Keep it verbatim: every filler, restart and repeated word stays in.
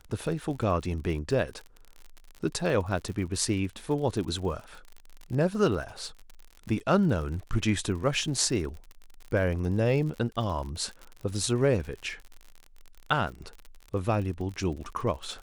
the faithful guardian being dead, the tale had to be received for what it was worth. Nevertheless, the unknown produced a Russian seal bearing the name and arms of the Tsarevich and a valuable jewelled cross.